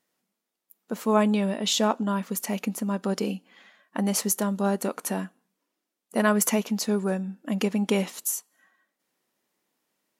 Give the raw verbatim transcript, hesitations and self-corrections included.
Before I knew it, a sharp knife was taken to my body, and this was done by a doctor. Then I was taken to a room and given gifts.